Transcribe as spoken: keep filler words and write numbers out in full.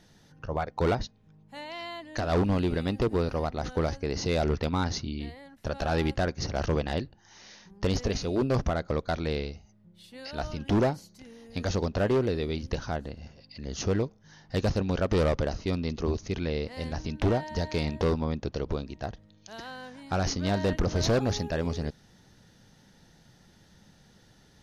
robar colas. Cada uno libremente puede robar las colas que desee a los demás y tratará de evitar que se las roben a él. Tenéis tres segundos para colocarle en la cintura. En caso contrario, le debéis dejar en el suelo. Hay que hacer muy rápido la operación de introducirle en la cintura, ya que en todo momento te lo pueden quitar. A la señal del profesor nos sentaremos en el